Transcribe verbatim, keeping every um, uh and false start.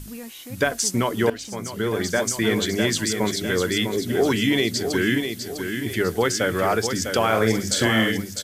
That's not your responsibility. That's the engineer's responsibility. All you need to do, if you're a voiceover artist, is dial into